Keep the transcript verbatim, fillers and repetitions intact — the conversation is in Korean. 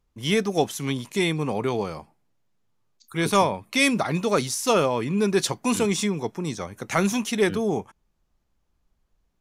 이해도가 없으면 이 게임은 어려워요. 그래서 그쵸. 게임 난이도가 있어요. 있는데 접근성이 음. 쉬운 것 뿐이죠. 그러니까 단순 킬에도 음.